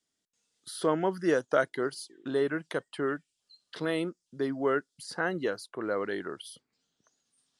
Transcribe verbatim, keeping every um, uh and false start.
Some of the attackers, later captured, claimed they were Sanya's collaborators.